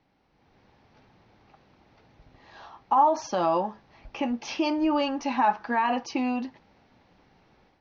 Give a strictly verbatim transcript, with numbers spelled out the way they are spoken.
Also, continuing to have gratitude